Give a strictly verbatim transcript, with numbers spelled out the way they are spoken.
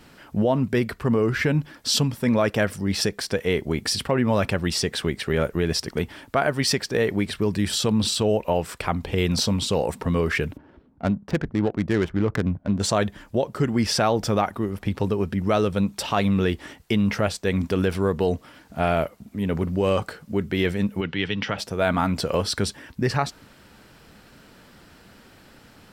one big promotion, something like every six to eight weeks. It's probably more like every six weeks, real, realistically. But every six to eight weeks, we'll do some sort of campaign, some sort of promotion. And typically what we do is we look and, and decide what could we sell to that group of people that would be relevant, timely, interesting, deliverable, uh, you know, would work, would be of in, would be of interest to them and to us, because this has